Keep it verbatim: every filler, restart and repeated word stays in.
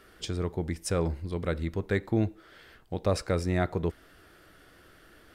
šesť rokov by chcel zobrať hypotéku. Otázka znie, ako do